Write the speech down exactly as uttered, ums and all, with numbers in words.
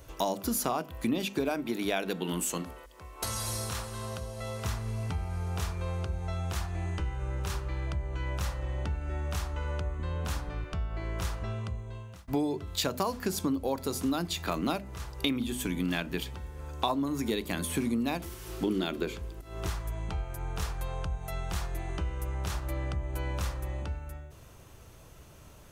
altı saat güneş gören bir yerde bulunsun. Bu çatal kısmın ortasından çıkanlar emici sürgünlerdir. Almanız gereken sürgünler bunlardır.